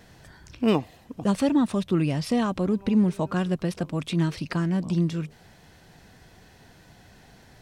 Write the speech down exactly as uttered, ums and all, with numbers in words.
Nu. La ferma fostului Iase a apărut primul focar de pestă porcină africană din Giurgia.